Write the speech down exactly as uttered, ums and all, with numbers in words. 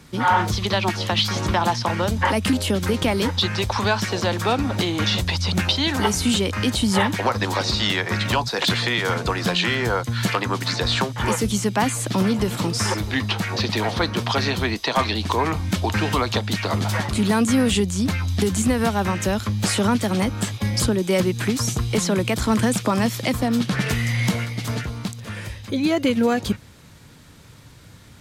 Un petit village antifasciste vers la Sorbonne. La culture décalée. J'ai découvert ces albums et j'ai pété une pile. Les sujets étudiants. Pour moi, la démocratie étudiante, elle se fait dans les A G, dans les mobilisations. Et ce qui se passe en Île-de-France. Le but, c'était en fait de préserver les terres agricoles autour de la capitale. Du lundi au jeudi, de dix-neuf heures à vingt heures, sur Internet, sur le D A B plus, et sur le quatre-vingt-treize virgule neuf F M. Il y a des lois qui